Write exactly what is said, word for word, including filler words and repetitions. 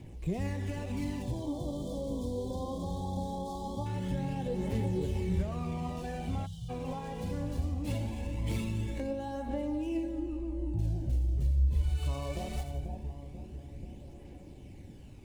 Can't get used to all I try to do. Don't live my life through loving you. Call that